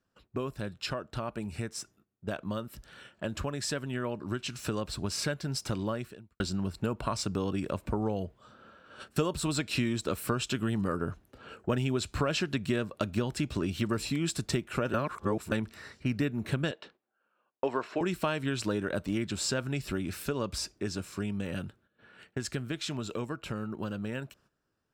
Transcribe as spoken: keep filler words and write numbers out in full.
Both had chart-topping hits that month, and twenty-seven-year-old Richard Phillips was sentenced to life in prison with no possibility of parole. Phillips was accused of first-degree murder. When he was pressured to give a guilty plea, he refused to take credit for a crime he didn't commit. Over forty-five years later, at the age of seventy-three, Phillips is a free man. His conviction was overturned when a man